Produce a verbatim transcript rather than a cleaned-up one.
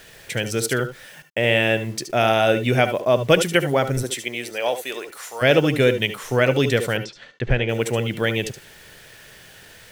transistor. And uh, you have a bunch of different weapons that you can use, and they all feel incredibly good and incredibly different, depending on which one you bring into